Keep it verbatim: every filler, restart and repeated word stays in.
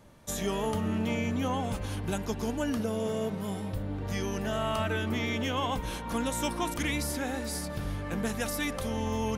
Un niño blanco como el lomo de un armiño, con los ojos grises en vez de aceituna.